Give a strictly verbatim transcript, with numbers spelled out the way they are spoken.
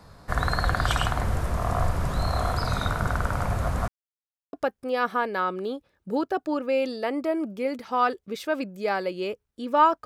पत्न्याः नाम्नि भूतपूर्वे London Guildhall विश्वविद्यालये इवा